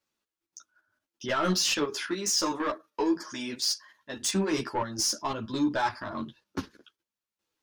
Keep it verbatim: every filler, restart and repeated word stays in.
The arms show three silver oak leaves and two acorns on a blue background.